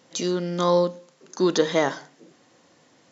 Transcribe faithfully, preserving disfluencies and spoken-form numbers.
You know good hair.